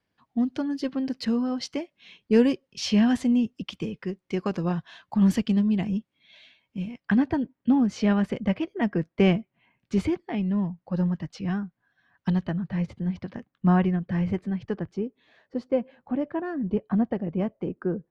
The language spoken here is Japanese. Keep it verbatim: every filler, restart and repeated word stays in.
本当の自分と調和をして、より幸せに生きていくっていうことは、この先の未来、えー、あなたの幸せだけでなくって、次世代の子供たちや、あなたの大切な人たち、周りの大切な人たち、そしてこれからであなたが出会っていく